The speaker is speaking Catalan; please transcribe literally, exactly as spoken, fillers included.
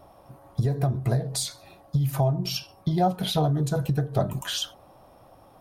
Hi ha templets i fonts i altres elements arquitectònics.